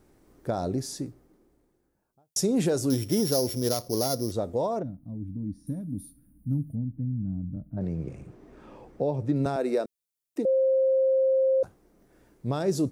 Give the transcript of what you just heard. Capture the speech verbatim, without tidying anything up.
cálice. Assim, Jesus diz aos miraculados agora, aos dois cegos, não contem nada a ninguém. Ordinariamente, mas o